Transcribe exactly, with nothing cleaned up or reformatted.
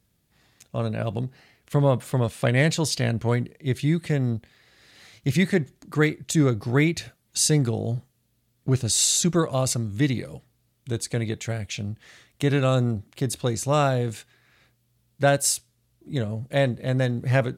on an album. From a from a financial standpoint, if you can, if you could great do a great single with a super awesome video that's going to get traction, get it on Kids Place Live, that's, you know, and and then have it